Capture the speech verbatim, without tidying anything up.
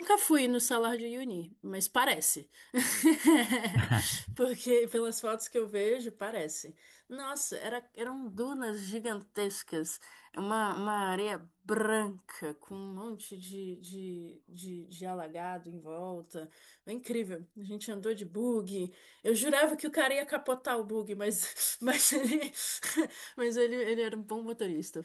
Nunca fui no Salar de Uyuni, mas parece. Porque pelas fotos que eu vejo, parece. Nossa, era, eram dunas gigantescas. Uma, uma areia branca com um monte de, de, de, de alagado em volta. É incrível. A gente andou de buggy. Eu jurava que o cara ia capotar o buggy, mas, mas ele, mas ele, ele era um bom motorista.